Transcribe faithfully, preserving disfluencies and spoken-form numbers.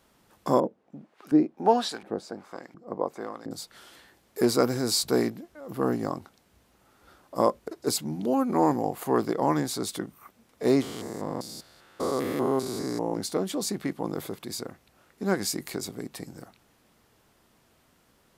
Uh, the most interesting thing about Theonius is that it has stayed very young. Uh, it's more normal for the audiences to age. Uh, Rolling Stones, you'll see people in their fifties there. You're not going to see kids of eighteen there.